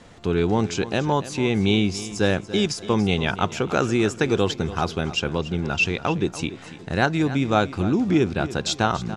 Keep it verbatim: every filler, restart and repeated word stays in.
który łączy emocje, miejsce i wspomnienia, a przy okazji jest tegorocznym hasłem przewodnim naszej audycji. Radio Biwak, lubię wracać tam.